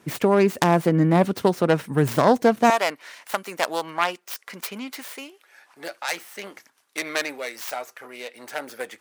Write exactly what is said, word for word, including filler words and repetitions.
stories as an inevitable sort of result of that and something that we might continue to see? No, I think in many ways South Korea, in terms of education,